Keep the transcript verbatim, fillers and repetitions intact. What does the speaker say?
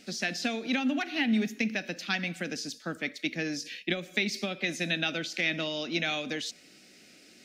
said. So, you know, on the one hand, you would think that the timing for this is perfect because, you know, Facebook is in another scandal, you know, there's